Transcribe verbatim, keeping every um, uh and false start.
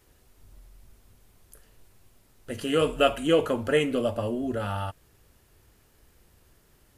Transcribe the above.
Perché io, la- io comprendo la paura.